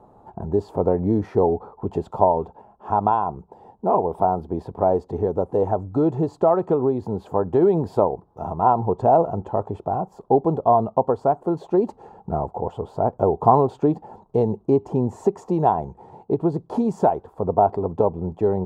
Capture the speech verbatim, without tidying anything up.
and this for their new show, which is called Hammam. Nor will fans be surprised to hear that they have good historical reasons for doing so. The Hammam Hotel and Turkish Baths opened on Upper Sackville Street, now of course O'Connell Street, in eighteen sixty-nine. It was a key site for the Battle of Dublin during